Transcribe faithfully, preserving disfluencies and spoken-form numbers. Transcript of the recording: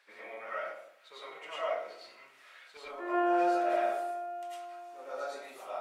in one breath. So we can try this. So